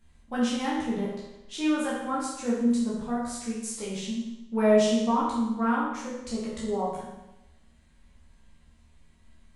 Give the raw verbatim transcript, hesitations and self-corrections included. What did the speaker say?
When she entered it, she was at once driven to the Park Street station, where she bought a round-trip ticket to Waltham.